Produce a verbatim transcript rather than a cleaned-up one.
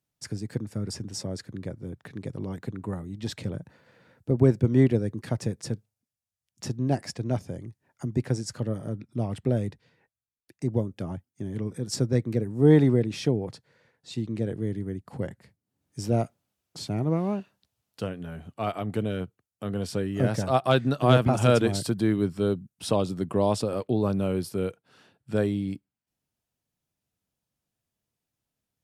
It's because it couldn't photosynthesize, couldn't get the couldn't get the light, couldn't grow. You just kill it. But with Bermuda, they can cut it to to next to nothing, and because it's got a, a large blade, it won't die. You know, it'll, it'll so they can get it really, really short, so you can get it really, really quick. Is that sound about right? Don't know. I, I'm gonna I'm gonna say yes. Okay. I I, I haven't heard it's to do with the size of the grass. Uh, all I know is that they